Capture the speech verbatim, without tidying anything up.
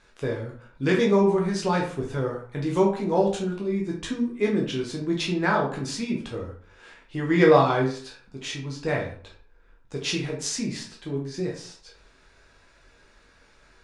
There, living over his life with her and evoking alternately the two images in which he now conceived her, he realized that she was dead, that she had ceased to exist.